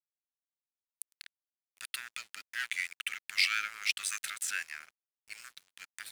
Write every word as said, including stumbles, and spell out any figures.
To byłby ogień, który pożera aż do zatracenia i mógłby